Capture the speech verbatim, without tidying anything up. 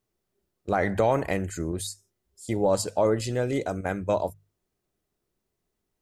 Like Don Andrews, he was originally a member of